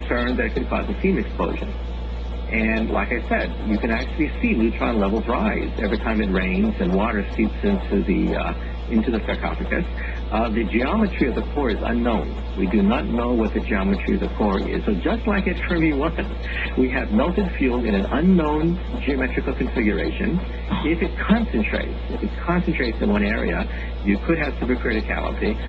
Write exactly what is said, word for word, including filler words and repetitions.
concerned that it could cause a steam explosion. And like I said, you can actually see neutron levels rise every time it rains and water seeps into the uh, into the sarcophagus. Uh, the geometry of the core is unknown. We do not know what the geometry of the core is. So just like at Fermi one, we have melted fuel in an unknown geometrical configuration. If it concentrates, if it concentrates in one area, you could have supercriticality.